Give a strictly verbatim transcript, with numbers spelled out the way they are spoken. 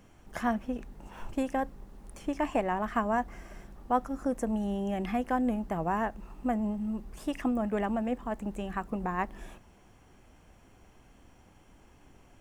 ค่ะพี่พี่ก็พี่ก็เห็นแล้วล่ะค่ะว่าว่าก็คือจะมีเงินให้ก้อนนึงแต่ว่ามันที่คำนวณดูแล้วมันไม่พอจริงๆค่ะคุณบาส